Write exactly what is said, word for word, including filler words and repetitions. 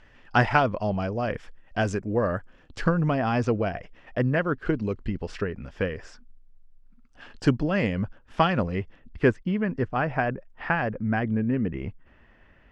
I have all my life, as it were, turned my eyes away, and never could look people straight in the face. To blame, finally, because even if I had had magnanimity,